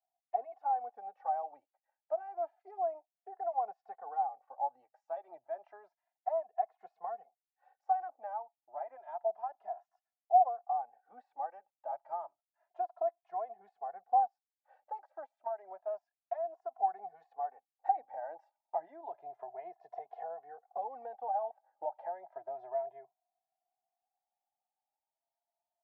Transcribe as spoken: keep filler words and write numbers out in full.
anytime within the trial week. But I have a feeling you're going to want to stick around for all the exciting adventures and extra smarting. Sign up now right in Apple Podcasts or on who smarted dot com. Just click Join Who Smarted Plus. Thanks for smarting with us and supporting Who Smarted. Hey parents, are you looking for ways to take care of your own mental health while caring for those around you?